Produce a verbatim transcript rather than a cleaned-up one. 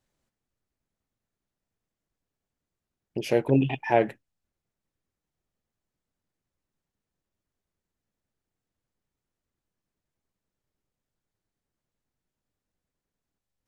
مش هيكون لي حاجة.